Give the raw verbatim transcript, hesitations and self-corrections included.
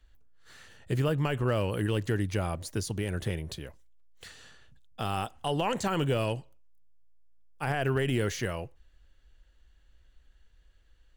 If you like Mike Rowe or you like dirty jobs, this will be entertaining to you. Uh, a long time ago, I had a radio show